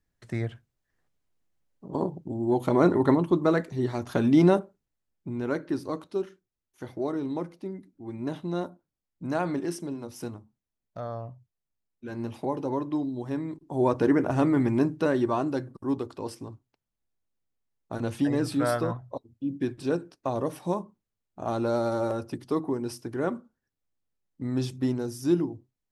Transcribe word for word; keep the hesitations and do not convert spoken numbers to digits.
كتير. اه وكمان وكمان خد بالك، هي هتخلينا نركز اكتر في حوار الماركتينج، وان احنا نعمل اسم لنفسنا. اه. لان الحوار ده برضو مهم، هو تقريبا اهم من ان انت يبقى عندك برودكت اصلا. انا في ايوه ناس يا اسطى، فعلا. أو في بيتجات اعرفها على تيك توك وانستجرام، مش بينزلوا